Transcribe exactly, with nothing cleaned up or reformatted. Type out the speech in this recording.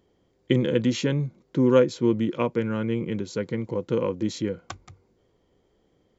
in addition two rides will be up and running in the second quarter of this year